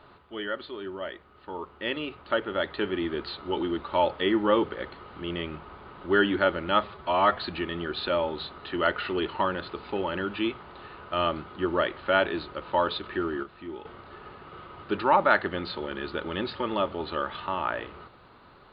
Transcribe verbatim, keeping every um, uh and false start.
Well, you're absolutely right. For any type of activity that's what we would call aerobic, meaning where you have enough oxygen in your cells to actually harness the full energy, um, you're right, fat is a far superior fuel. The drawback of insulin is that when insulin levels are high,